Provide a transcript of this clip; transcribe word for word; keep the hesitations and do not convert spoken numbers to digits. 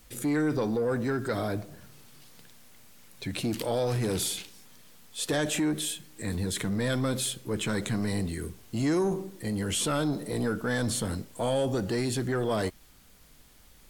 fear the Lord your God, to keep all his statutes and his commandments, which I command you, you and your son and your grandson, all the days of your life,